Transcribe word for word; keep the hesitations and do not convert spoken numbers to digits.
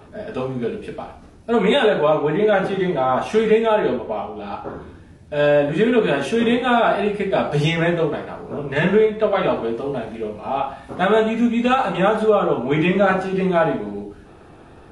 အသုံးပြုခဲ့လို့ဖြစ်ပါတယ်အဲ့တော့မင်းကလည်းကွာဝေတင်းကချီတင်းကရွှေတင်းကားတွေရောမပါဘူးလားအဲလူချင်းတို့ကရွှေတင်းကားကအဲ့ဒီခေတ်ကဘယင်ပဲသုံးနိုင်တာပေါ့နော်နန်းတွင်းတစ်ဝိုက်လောက်ပဲသုံးနိုင်ပြီးတော့မှဒါမှမဟုတ်ဒီသူပြည်သားအများစုကတော့ဝေတင်းကားချီတင်းကားတွေကို